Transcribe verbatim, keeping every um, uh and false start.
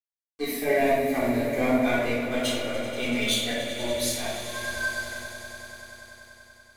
different from the drug addict watching a teenage at home style.